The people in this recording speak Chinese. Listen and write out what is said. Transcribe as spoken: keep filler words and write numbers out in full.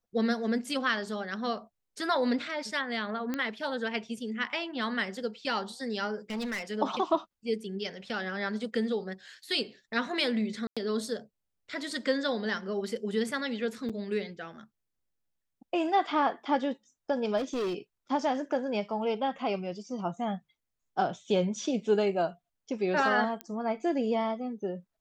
我们我们计划的时候，然后真的我们太善良了，我们买票的时候还提醒他，哎，你要买这个票，就是你要赶紧买这个票，哦、这些景点的票，然后然后他就跟着我们，所以然后后面旅程也都是他就是跟着我们两个，我我觉得相当于就是蹭攻略，你知道吗？哎，那他他就跟你们一起，他虽然是跟着你的攻略，那他有没有就是好像呃嫌弃之类的？就比如说、啊、怎么来这里呀、啊、这样子。